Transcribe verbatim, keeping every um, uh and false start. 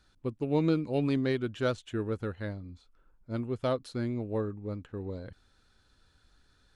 But the woman only made a gesture with her hands, and without saying a word went her way.